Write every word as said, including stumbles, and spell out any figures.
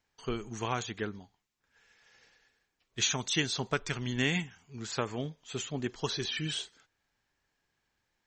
notre ouvrage également. Les chantiers ne sont pas terminés, nous le savons, ce sont des processus